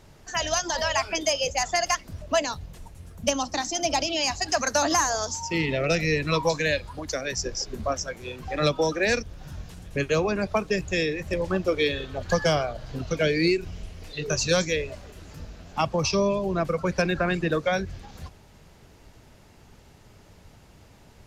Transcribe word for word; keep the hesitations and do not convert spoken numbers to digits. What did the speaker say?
Saludando a toda la gente que se acerca. Bueno, demostración de cariño y afecto por todos lados. Sí, la verdad que no lo puedo creer. Muchas veces me pasa que, que no lo puedo creer. Pero bueno, es parte de este, de este momento que nos toca, que nos toca vivir en esta ciudad que apoyó una propuesta netamente local